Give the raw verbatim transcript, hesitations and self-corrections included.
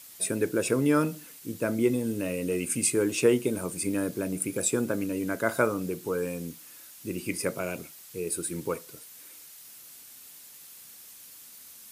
de Playa Unión, y también en el edificio del Sheik, en las oficinas de planificación, también hay una caja donde pueden dirigirse a pagar eh, sus impuestos.